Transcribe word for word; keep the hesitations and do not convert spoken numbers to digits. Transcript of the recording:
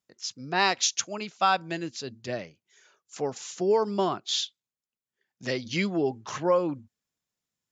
It's max twenty-five minutes a day for four months that you will grow